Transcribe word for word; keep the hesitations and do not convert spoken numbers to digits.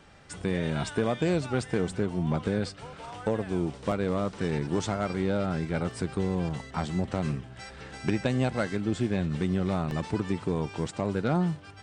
Aste, aste batez, beste ostegun batez, ordu pare bat e, gozagarria igaratzeko asmotan. Britainiarrak heldu ziren Beinola Lapurdiko kostaldera,